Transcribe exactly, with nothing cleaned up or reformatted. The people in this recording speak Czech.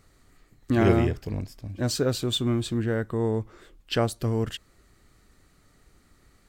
Já, Kdo ví, jak tohle stane. Já si asi osobně myslím, že jako část toho